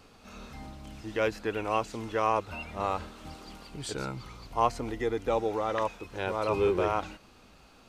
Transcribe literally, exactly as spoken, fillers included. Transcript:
You guys did an awesome job. Uh, it's uh, awesome to get a double right off the, right off the bat.